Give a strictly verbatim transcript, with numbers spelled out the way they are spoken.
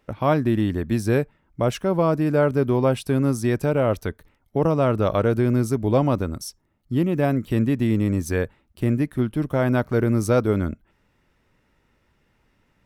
Hal diliyle bize, başka vadilerde dolaştığınız yeter artık, oralarda aradığınızı bulamadınız. Yeniden kendi dininize, kendi kültür kaynaklarınıza dönün.